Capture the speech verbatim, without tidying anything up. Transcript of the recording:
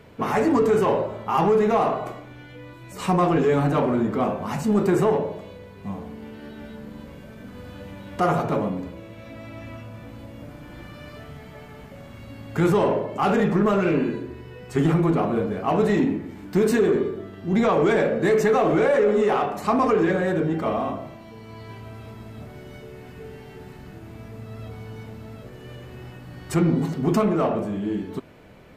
마지못해서 아버지가 사막을 여행하자 그러니까 마지못해서 어, 따라갔다고 합니다. 그래서 아들이 불만을 제기한 거죠, 아버지한테. 아버지, 도대체 우리가 왜, 내, 제가 왜 여기 사막을 여행해야 됩니까? 전 못합니다, 아버지.